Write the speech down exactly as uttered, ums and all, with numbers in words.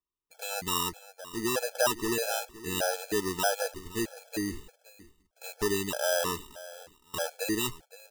Put in